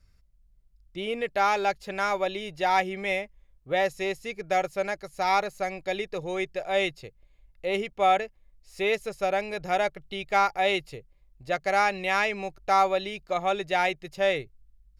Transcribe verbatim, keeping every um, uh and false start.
तीनटा लक्षणावली जाहिमे वैशेषिक दर्शनक सार सङ्कलित होइत अछि, एहिपर शेषशर्ङ्गधरक टीका अछि जकरा न्यायमुक्तावली कहल जाइत छै।